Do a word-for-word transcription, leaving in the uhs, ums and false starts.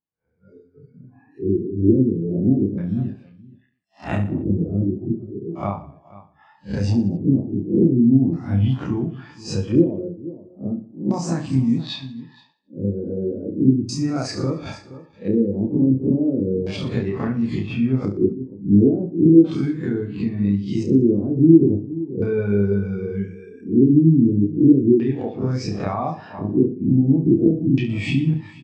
Et évidemment, la famille, la famille, inconsidérable, ah, quasiment à huis clos, ça dure cinq minutes, euh, une cinémascope, et encore une fois, euh, je trouve qu'il y a des problèmes d'écriture, il y a le truc euh, qui, qui essaye de résoudre euh, l'énigme qui a violé, pourquoi, et cetera. Alors que finalement, c'est pas le sujet du film,